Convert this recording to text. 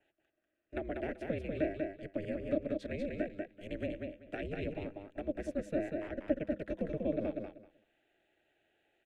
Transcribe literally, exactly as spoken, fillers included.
நம்ம டாக்ஸ் ஃபைலிங்ல இப்ப எந்த பிரச்சனையும் இல்லை. இனிமே தைரியமா நம்ம பிசினஸ் அடுத்த கட்டத்துக்கு கொண்டு போகலாம்.